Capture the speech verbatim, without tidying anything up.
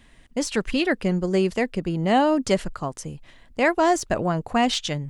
Mister Peterkin believed there could be no difficulty. There was but one question.